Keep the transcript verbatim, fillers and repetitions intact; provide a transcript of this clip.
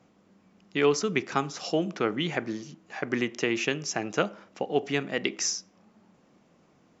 it also becomes home to a rehabilitation centre for opium addicts